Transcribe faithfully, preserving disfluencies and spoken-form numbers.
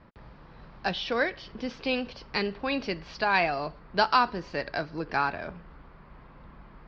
A short, distinct, and pointed style, the opposite of legato.